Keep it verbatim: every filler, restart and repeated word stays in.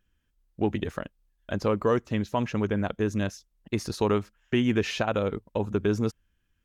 will be different. And so a growth team's function within that business is to sort of be the shadow of the business.